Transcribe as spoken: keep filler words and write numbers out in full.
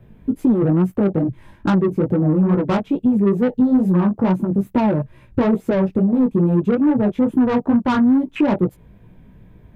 Оцилирана степен. Амбицията на Уимър обаче излиза и извън класната стая. Той все още не е тинейджър, но вече основал компания, чиято